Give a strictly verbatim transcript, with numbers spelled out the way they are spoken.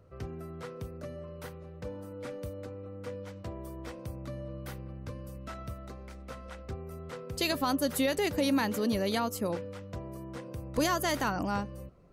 这个房子绝对可以满足你的要求，不要再等了。